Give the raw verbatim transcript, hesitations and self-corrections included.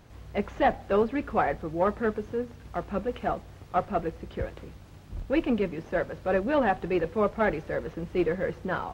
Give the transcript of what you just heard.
except those required for war purposes or public health or public security. We can give you service, but it will have to be the four-party service in Cedarhurst now.